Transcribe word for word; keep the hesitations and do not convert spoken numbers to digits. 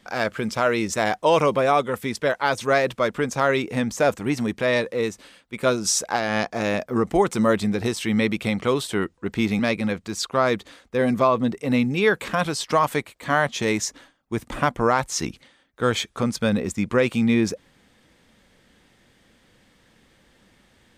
uh, Prince Harry's uh, autobiography, Spare, as read by Prince Harry himself. The reason we play it is because uh, uh, reports emerging that history maybe came close to repeating Meghan have described their involvement in a near catastrophic car chase with paparazzi. Gersh Kuntzman is the breaking news.